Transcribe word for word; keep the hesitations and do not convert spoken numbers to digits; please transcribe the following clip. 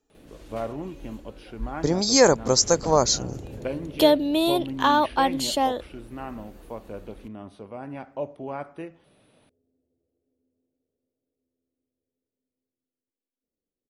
Премьера Простоквашино. Come out and shall. Przyznaną kwotę dofinansowania opłaty